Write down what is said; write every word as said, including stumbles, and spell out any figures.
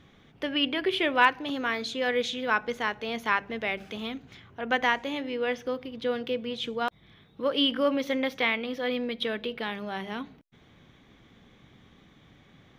तो वीडियो की शुरुआत में हिमांशी और ऋषि वापस आते हैं, साथ में बैठते हैं और बताते हैं व्यूअर्स को कि जो उनके बीच हुआ वो ईगो, मिसअंडरस्टैंडिंग्स और इमेच्योरिटी कारण हुआ था।